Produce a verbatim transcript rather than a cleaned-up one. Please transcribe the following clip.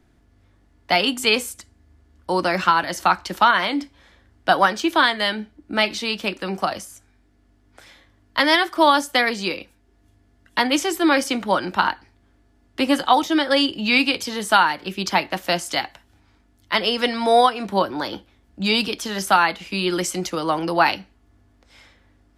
They exist, although hard as fuck to find, but once you find them, make sure you keep them close. And then, of course, there is you. And this is the most important part, because ultimately you get to decide if you take the first step. And even more importantly, you get to decide who you listen to along the way.